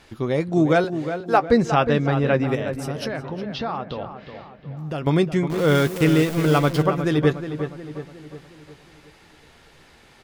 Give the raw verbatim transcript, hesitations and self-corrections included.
che è Google, Google l'ha pensata in maniera diversa, cioè ha cominciato dal momento in, eh, che le, la maggior parte delle persone